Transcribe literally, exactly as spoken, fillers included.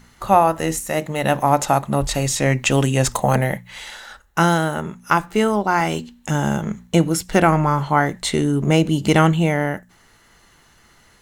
call this segment of All Talk No Chaser Julia's Corner. Um, I feel like um, it was put on my heart to maybe get on here